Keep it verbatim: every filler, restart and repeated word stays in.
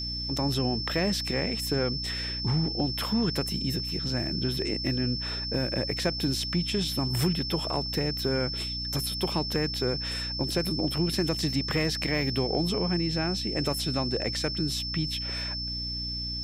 dan zo'n prijs krijgt, uh, hoe ontroerd dat die iedere keer zijn. Dus in hun uh, acceptance speeches, dan voel je toch altijd uh, dat ze toch altijd uh, ontzettend ontroerd zijn dat ze die prijs krijgen door onze organisatie en dat ze dan de acceptance speech